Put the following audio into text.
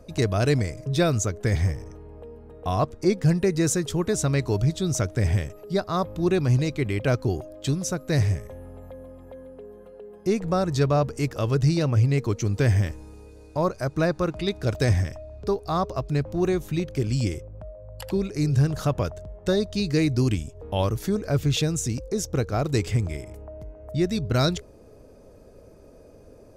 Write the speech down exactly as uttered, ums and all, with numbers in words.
के बारे में जान सकते हैं। आप एक घंटे जैसे छोटे समय को भी चुन सकते हैं या आप पूरे महीने के डेटा को चुन सकते हैं। एक बार जब आप एक अवधि या महीने को चुनते हैं और अप्लाई पर क्लिक करते हैं तो आप अपने पूरे फ्लीट के लिए कुल ईंधन खपत, तय की गई दूरी और फ्यूल एफिशिएंसी इस प्रकार देखेंगे। यदि ब्रांच